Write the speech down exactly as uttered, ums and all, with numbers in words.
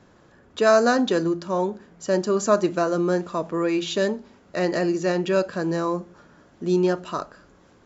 Jalan Jelutong Sentosa Development Corporation and Alexandra Canal Linear Park